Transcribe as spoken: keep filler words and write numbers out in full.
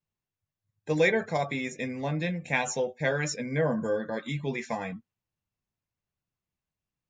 The later copies in London, Kassel, Paris and Nuremberg are equally fine.